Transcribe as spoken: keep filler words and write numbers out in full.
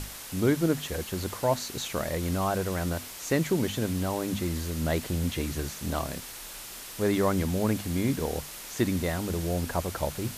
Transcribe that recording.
The movement of churches across Australia united around the central mission of knowing Jesus and making Jesus known. Whether you're on your morning commute or sitting down with a warm cup of coffee,